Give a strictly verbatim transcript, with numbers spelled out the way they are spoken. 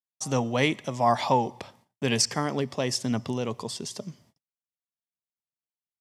the weight of our hope that is currently placed in a political system.